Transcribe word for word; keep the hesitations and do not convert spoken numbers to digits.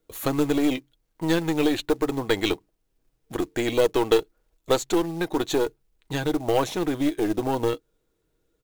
chef എന്ന നിലയിൽ ഞാൻ നിങ്ങളെ ഇഷ്ടപ്പെടുന്നുണ്ടെങ്കിലും വൃത്തിയില്ലാത്തോണ്ട് റെസ്റ്റോറന്റിനെ കുറിച്ച് ഞാനൊരു മോശം റിവ്യൂ എഴുതുമോന്ന്